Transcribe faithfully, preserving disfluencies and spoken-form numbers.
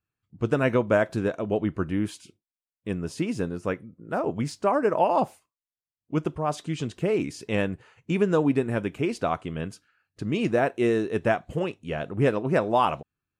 But then I go back to the, what we produced in the season. It's like, no, we started off with the prosecution's case. And even though we didn't have the case documents, to me, that is at that point yet. We had, we had a lot of them.